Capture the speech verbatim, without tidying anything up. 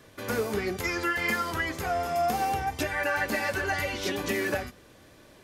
Boom in Israel restore. Turn our desolation to the